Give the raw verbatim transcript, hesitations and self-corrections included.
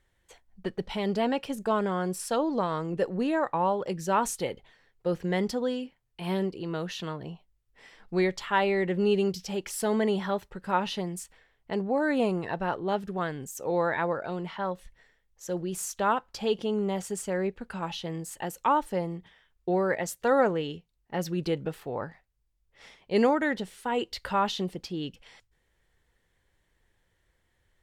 that the pandemic has gone on so long that we are all exhausted, both mentally and emotionally. We're tired of needing to take so many health precautions and worrying about loved ones or our own health, so we stop taking necessary precautions as often or as thoroughly as we did before. In order to fight caution fatigue,